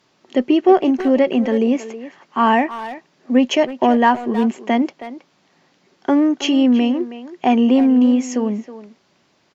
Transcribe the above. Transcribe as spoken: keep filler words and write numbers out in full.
The people included in the list are Richard Olaf Winstedt, Ng Chee Meng, and Lim Nee Soon.